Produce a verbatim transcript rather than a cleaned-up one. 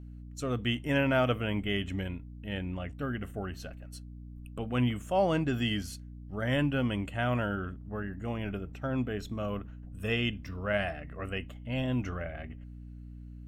sort of be in and out of an engagement in like thirty to forty seconds. But when you fall into these random encounter where you're going into the turn-based mode, they drag, or they can drag.